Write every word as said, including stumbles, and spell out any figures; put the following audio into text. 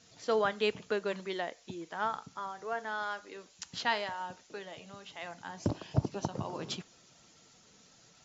So one day people gonna be like, eh tak, uh, don't want ah, shy ah, people like, you know, shy on us because of our achievement.